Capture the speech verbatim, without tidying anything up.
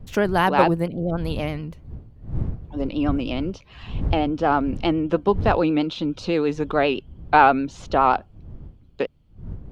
Asteroid Lab, Lab, but with an E on the end. With an E on the end. And um, and the book that we mentioned too is a great um, start